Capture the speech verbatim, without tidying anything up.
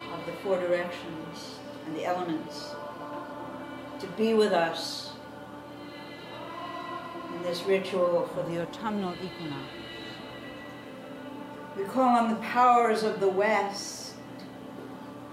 of the four directions and the elements to be with us in this ritual for the autumnal equinox. We call on the powers of the West